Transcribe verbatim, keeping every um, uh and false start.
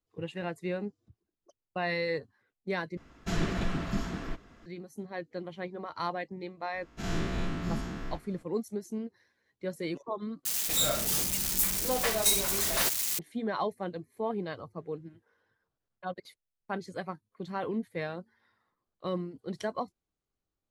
oder schwerer als wir, weil, ja, die, die müssen halt dann wahrscheinlich nochmal arbeiten nebenbei, was auch viele von uns müssen, die aus der E U kommen. Mit viel mehr Aufwand im Vorhinein auch verbunden. Dadurch fand ich das einfach total unfair. Um, und ich glaube auch,